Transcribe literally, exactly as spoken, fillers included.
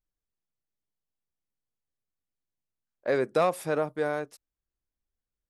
Evet, daha ferah bir hayat